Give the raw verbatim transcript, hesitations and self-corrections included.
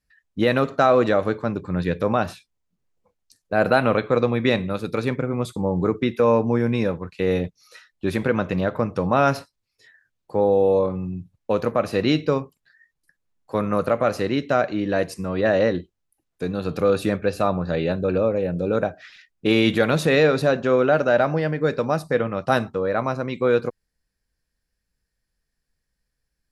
Y en octavo ya fue cuando conocí a Tomás. La verdad no recuerdo muy bien. Nosotros siempre fuimos como un grupito muy unido porque yo siempre mantenía con Tomás, con otro parcerito, con otra parcerita y la exnovia de él. Entonces nosotros siempre estábamos ahí dando lora y dando lora. Y yo no sé, o sea, yo la verdad era muy amigo de Tomás, pero no tanto, era más amigo de otro.